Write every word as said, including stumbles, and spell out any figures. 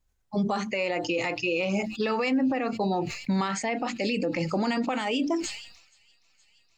Un pastel aquí, aquí es, lo venden pero como masa de pastelito, que es como una empanadita.